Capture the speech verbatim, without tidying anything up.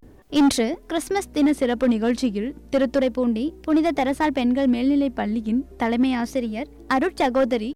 இன்று கிறிஸ்துமஸ் தின சிறப்பு நிகழ்ச்சியில் திருத்துறைப்பூண்டி புனித தெரசால் பெண்கள் மேல்நிலைப் பள்ளியின் தலைமை ஆசிரியர் அருட்சகோதரி